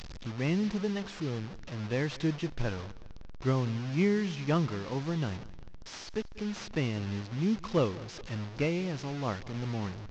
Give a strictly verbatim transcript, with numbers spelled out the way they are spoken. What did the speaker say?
He ran into the next room, and there stood Geppetto, grown years younger overnight, spick and span in his new clothes, and gay as a lark in the morning.